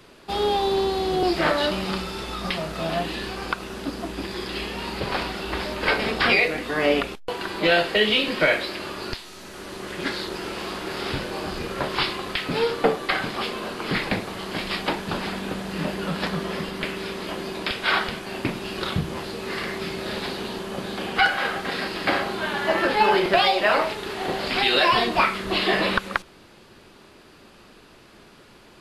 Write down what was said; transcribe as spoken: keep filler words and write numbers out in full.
Oh my gosh. Cute. Those are great. Yeah, finish eating first. That's a silly tomato. You like it?